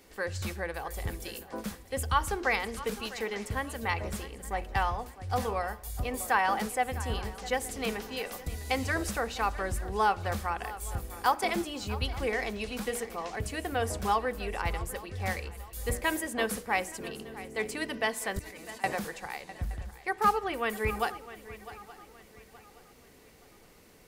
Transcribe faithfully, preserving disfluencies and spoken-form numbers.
First, you've heard of Elta M D. This awesome brand has been featured in tons of magazines like Elle, Allure, InStyle, and Seventeen, just to name a few. And derm store shoppers love their products. Elta M D's U V Clear and U V Physical are two of the most well-reviewed items that we carry. This comes as no surprise to me. They're two of the best sunscreens I've ever tried. You're probably wondering what